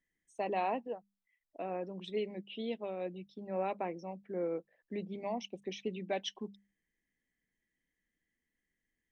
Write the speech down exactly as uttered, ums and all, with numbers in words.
salade. Euh, donc, je vais me cuire euh, du quinoa, par exemple, euh, le dimanche, parce que je fais du batch cook